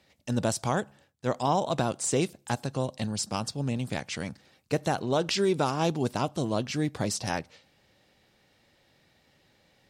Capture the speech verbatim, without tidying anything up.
And the best part? They're all about safe, ethical, and responsible manufacturing. Get that luxury vibe without the luxury price tag.